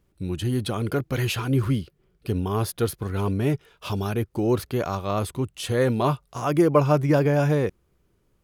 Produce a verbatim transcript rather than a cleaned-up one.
مجھے یہ جان کر پریشانی ہوئی کہ ماسٹرز پروگرام میں ہمارے کورس کے آغاز کو چھ ماہ آگے بڑھا دیا گیا ہے۔